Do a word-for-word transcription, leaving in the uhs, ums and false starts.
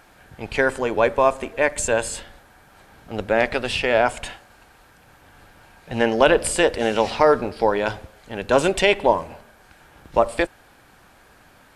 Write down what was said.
and carefully wipe off the excess on the back of the shaft, and then let it sit and it'll harden for you. And it doesn't take long, about fifty